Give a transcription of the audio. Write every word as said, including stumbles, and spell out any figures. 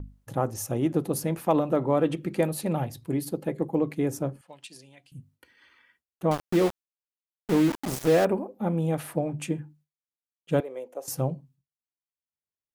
Entrada e saída, eu estou sempre falando agora de pequenos sinais, por isso até que eu coloquei essa fontezinha aqui. Então, aqui eu, eu zero a minha fonte de alimentação.